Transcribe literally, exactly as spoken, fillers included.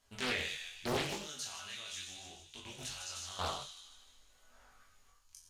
근데 농구는 잘 안 해가지고 또 농구 잘하잖아. 아.